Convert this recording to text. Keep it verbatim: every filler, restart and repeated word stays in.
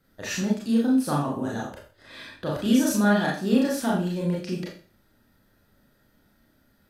mit ihrem Sommerurlaub. Doch dieses Mal hat jedes Familienmitglied